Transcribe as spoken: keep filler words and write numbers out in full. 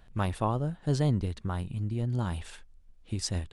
"My father has ended my Indian life," he said.